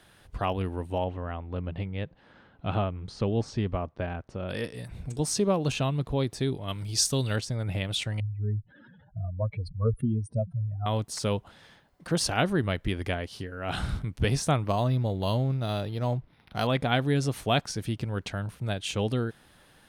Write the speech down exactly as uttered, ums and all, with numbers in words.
probably revolve around limiting it. Um, so we'll see about that. Uh, it, we'll see about LeSean McCoy too. Um, he's still nursing the hamstring injury. Uh, Marcus Murphy is definitely out. So Chris Ivory might be the guy here. Uh, based on volume alone, uh, you know, I like Ivory as a flex if he can return from that shoulder.